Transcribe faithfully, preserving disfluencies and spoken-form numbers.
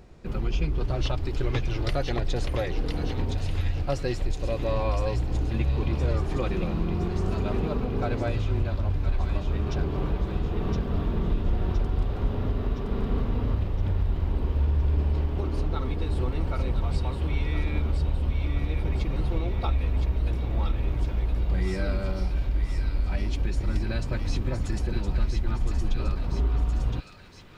Mașini, total șapte kilometri jumătate în acest proiect. Asta este strada Florilor, care va ieși undeva în centru. Bun, sunt anumite zone în care asfaltul e nefericit, însă o noutate pentru oameni, înțeleg. Păi aici, pe străzile astea, cu siguranță este noutate, că n-a fost niciodată.